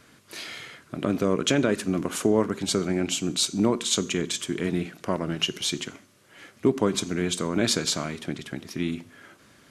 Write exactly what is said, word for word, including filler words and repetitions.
And under agenda item number four, we're considering instruments not subject to any parliamentary procedure. No points have been raised on S S I twenty twenty-three